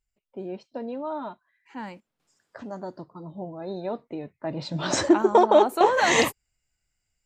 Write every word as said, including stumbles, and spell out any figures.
っていう人には、はい、カナダとかの方がいいよって言ったりします。ああ、そうなんです